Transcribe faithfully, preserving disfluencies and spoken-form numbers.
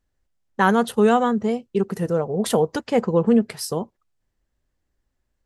나눠줘야만 돼. 이렇게 되더라고. 혹시 어떻게 그걸 훈육했어?